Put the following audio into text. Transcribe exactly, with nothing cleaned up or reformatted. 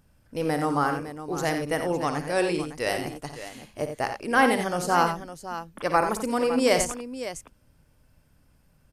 nimenomaan, nimenomaan useimmiten ulkonäköön liittyen, että, että nainenhan osaa, ja varmasti moni mies,